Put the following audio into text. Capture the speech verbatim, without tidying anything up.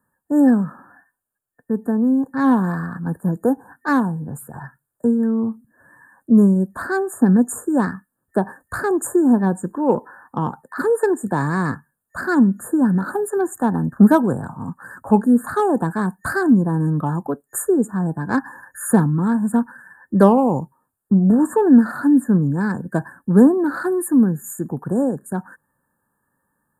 으유. 그랬더니 "啊" 막 이렇게 할 때 "아" 이랬어요. "에유, 你叹什么气呀?" 그러니까 "叹气" 해 가지고 어 한숨 쉬다. "叹气" 하면 한숨을 쉬다라는 동사구예요. 거기 사에다가 "叹"이라는 거하고 "气" 사이에다가 "什么" 해서 "너 무슨 한숨이냐?" 그러니까 "웬 한숨을 쉬고 그래?" 그래서